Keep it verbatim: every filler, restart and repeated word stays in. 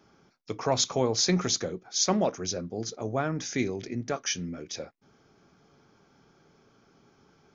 The cross-coil synchroscope somewhat resembles a wound-field induction motor.